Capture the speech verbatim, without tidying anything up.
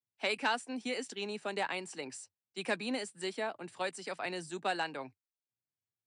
Hey Carsten, hier ist Rini von der eins links. Die Kabine ist sicher und freut sich auf eine super Landung.